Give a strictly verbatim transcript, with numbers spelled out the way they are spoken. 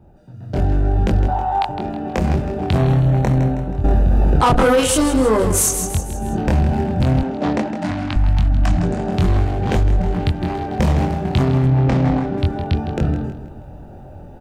Operation rules.